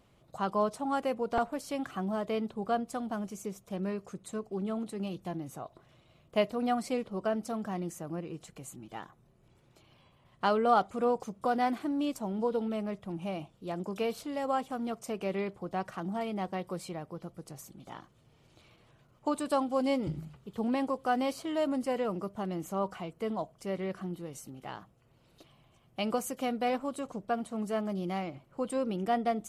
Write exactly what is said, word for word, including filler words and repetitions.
과거 청와대보다 훨씬 강화된 도감청 방지 시스템을 구축 운용 중에 있다면서 대통령실 도감청 가능성을 일축했습니다. 아울러 앞으로 굳건한 한미 정보동맹을 통해 양국의 신뢰와 협력 체계를 보다 강화해 나갈 것이라고 덧붙였습니다. 호주 정부는 동맹국 간의 신뢰 문제를 언급하면서 갈등 억제를 강조했습니다. 앵거스 캠벨 호주 국방총장은 이날 호주 민간단체